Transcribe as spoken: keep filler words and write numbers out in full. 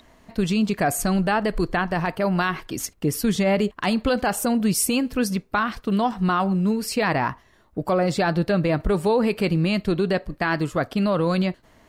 de indicação da deputada Raquel Marques, que sugere a implantação dos centros de parto normal no Ceará. O colegiado também aprovou o requerimento do deputado Joaquim Noronha